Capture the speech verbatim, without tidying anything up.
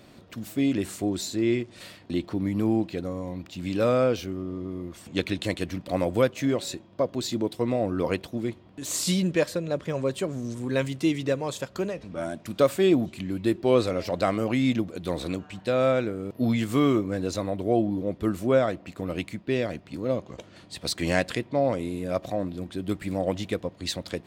tout fait, les fossés, les communaux qu'il y a dans un petit village. Euh, il y a quelqu'un qui a dû le prendre en voiture, c'est pas possible autrement, on l'aurait trouvé. Si une personne l'a pris en voiture, vous, vous l'invitez évidemment à se faire connaître. Ben, tout à fait, ou qu'il le dépose à la gendarmerie, dans un hôpital, euh, où il veut, ben, dans un endroit où on peut le voir et puis qu'on le récupère, et puis voilà, quoi. C'est parce qu'il y a un traitement et à prendre. Donc depuis vendredi qu'il n'a pas pris son traitement.